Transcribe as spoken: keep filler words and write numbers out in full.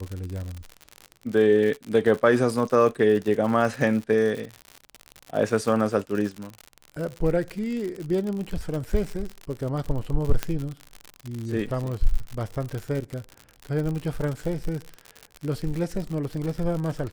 lo que le llaman. ¿De, de qué país has notado que llega más gente a esas zonas al turismo? Eh, por aquí vienen muchos franceses, porque además como somos vecinos y sí, estamos sí. bastante cerca, entonces vienen muchos franceses. Los ingleses no, los ingleses van más al